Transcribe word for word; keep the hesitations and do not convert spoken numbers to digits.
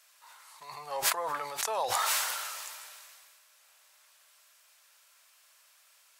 No problem at all.